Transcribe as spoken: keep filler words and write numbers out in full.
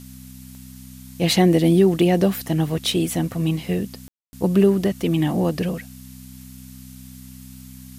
Jag kände den jordiga doften av ortisen på min hud och blodet i mina ådror.